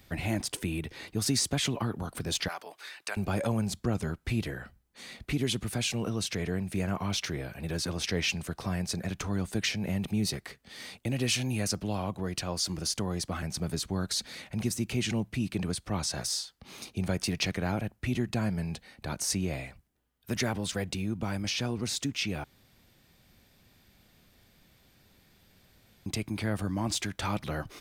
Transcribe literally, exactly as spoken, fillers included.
enhanced feed, you'll see special artwork for this travel, done by Owen's brother, Peter. Peter's a professional illustrator in Vienna, Austria, and he does illustration for clients in editorial fiction and music. In addition, he has a blog where he tells some of the stories behind some of his works and gives the occasional peek into his process. He invites you to check it out at peter diamond dot c a. The Drabble's read to you by Michelle Restuccia, taking care of her monster toddler,